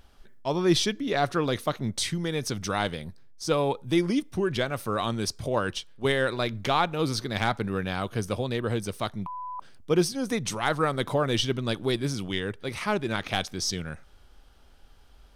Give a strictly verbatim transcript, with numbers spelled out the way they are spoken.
Although they should be after like fucking two minutes of driving. So they leave poor Jennifer on this porch where like God knows what's going to happen to her now because the whole neighborhood's a fucking but as soon as they drive around the corner, they should have been like, wait, this is weird. Like, how did they not catch this sooner?